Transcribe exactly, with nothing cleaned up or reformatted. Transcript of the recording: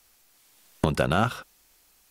Und danach?